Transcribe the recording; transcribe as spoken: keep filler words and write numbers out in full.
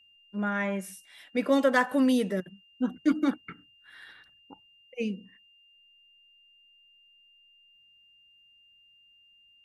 Mas me conta da comida. Sim.